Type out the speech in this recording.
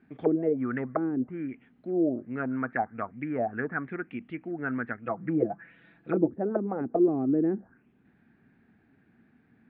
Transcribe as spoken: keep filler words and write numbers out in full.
คนเนี่ยอยู่ในบ้านที่กู้เงินมาจากดอกเบี้ยหรือทำธุรกิจที่กู้เงินมาจากดอกเบี้ยแล้วบอกฉันละหมาดตลอดเลยนะ